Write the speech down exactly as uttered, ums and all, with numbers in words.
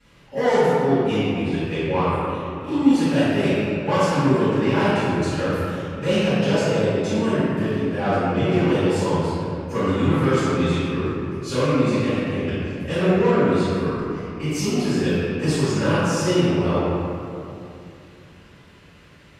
All the cool indie music they wanted. New music that they wants to move up to the iTunes turf. They have just added two hundred fifty thousand major label songs from the Universal Music Group, Sony Music Entertainment, and the Warner Music Group. It seems as if this was not sitting well